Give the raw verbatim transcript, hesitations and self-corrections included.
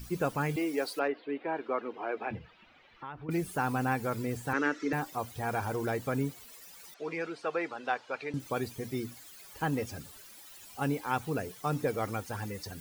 कि तपाईले यसलाई स्वीकार गर्नुभयो भने आफूले सामना गर्ने सानातिना अप्ठ्याराहरूलाई पनि उनीहरू सबैभन्दा कठिन परिस्थिति ठान्नेछन् अनि आफूलाई अन्त्य गर्न चाहनेछन्।